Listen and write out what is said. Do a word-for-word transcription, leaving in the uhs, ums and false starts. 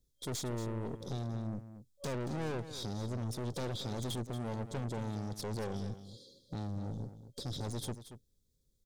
就是嗯，带着因为孩子嘛，所以带着孩子去公园逛逛啊、走走啊，嗯，看孩子去